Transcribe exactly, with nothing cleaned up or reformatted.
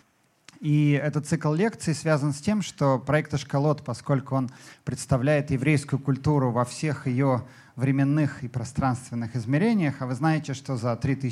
И этот цикл лекций связан с тем, что проект Эшколот, поскольку он представляет еврейскую культуру во всех ее временных и пространственных измерениях, а вы знаете, что за три тысячи